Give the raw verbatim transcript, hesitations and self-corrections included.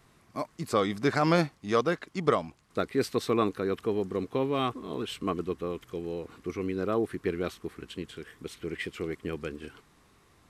O, i co? I wdychamy jodek i brom. Tak, jest to solanka jodkowo-bromkowa, no już mamy dodatkowo dużo minerałów i pierwiastków leczniczych, bez których się człowiek nie obędzie.